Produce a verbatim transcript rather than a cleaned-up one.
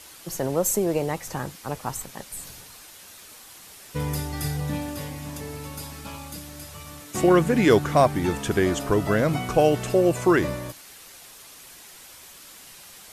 Listen, we'll see you again next time on Across the Fence. For a video copy of today's program, call toll-free